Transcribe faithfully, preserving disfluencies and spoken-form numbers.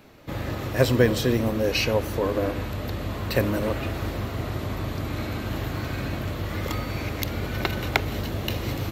It hasn't been sitting on their shelf for about ten minutes.